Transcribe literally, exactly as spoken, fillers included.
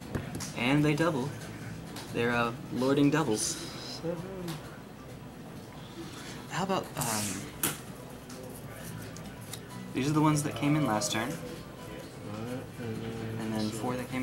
And they double. They're uh, lording doubles. Seven. How about, um... these are the ones that came in last turn. And then four that came in.